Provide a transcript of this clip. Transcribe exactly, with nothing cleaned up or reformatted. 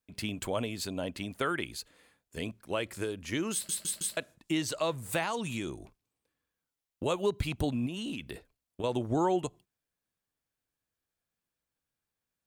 nineteen twenties and nineteen thirties. Think like the Jews. That is of value. What will people need? Well, the world